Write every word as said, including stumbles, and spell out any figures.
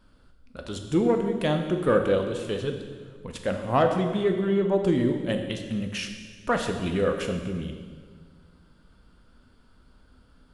Let us do what we can to curtail this visit, which can hardly be agreeable to you and is inexpressibly irksome to me.